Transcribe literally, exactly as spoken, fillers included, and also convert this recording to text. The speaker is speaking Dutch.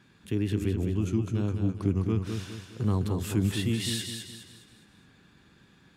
Er is er veel onderzoek naar hoe kunnen we een aantal functies